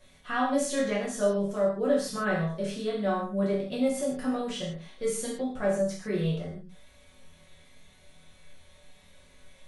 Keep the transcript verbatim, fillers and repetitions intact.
How Mister Dennis Oglethorpe would have smiled if he had known what an innocent commotion his simple presence created.